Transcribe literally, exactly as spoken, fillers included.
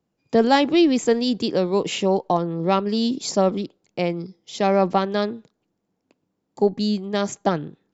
the library recently did a roadshow on Ramli Sarip and Saravanan Gopinathan